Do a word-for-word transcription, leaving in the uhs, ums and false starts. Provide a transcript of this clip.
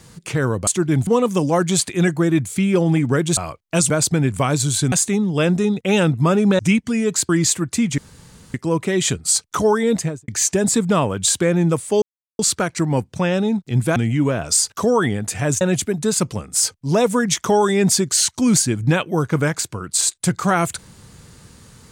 care about. In one of the largest integrated fee-only registers as investment advisors in investing, lending, and money management, deeply experienced strategic locations. Corient has extensive knowledge spanning the full spectrum of planning investing in the U S. Corient has management disciplines. Leverage Corient's exclusive network of experts to craft